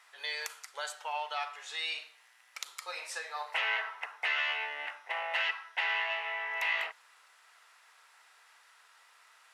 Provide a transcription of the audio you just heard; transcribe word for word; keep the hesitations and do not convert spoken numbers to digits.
Noon, Les Paul, Doctor Z, clean signal.